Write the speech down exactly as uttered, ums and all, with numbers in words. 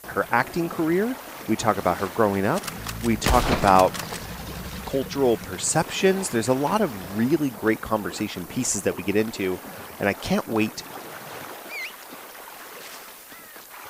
her acting career. We talk about her growing up. We talk about cultural perceptions. There's a lot of really great conversation pieces that we get into, and I can't wait